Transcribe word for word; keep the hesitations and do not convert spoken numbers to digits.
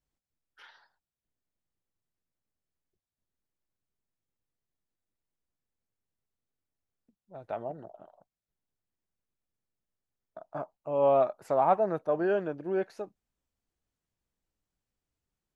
اتمنى. أه، هو صراحة الطبيعي ان درو يكسب.